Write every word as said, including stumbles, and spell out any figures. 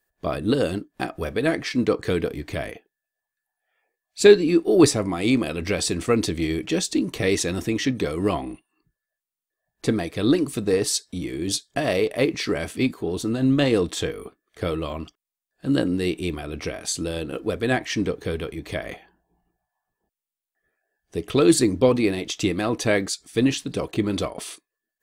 by learn at web in action dot co dot U K. So that you always have my email address in front of you, just in case anything should go wrong. To make a link for this, use a href equals and then mail to, colon, and then the email address, learn at web in action dot co dot U K. The closing body and H T M L tags finish the document off.